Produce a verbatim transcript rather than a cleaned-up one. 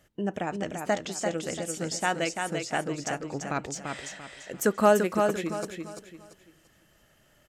Naprawdę, Naprawdę wystarczy się rozejrzeć sąsiadek, sąsiadów, dziadków, babci, cokolwiek, cokolwiek.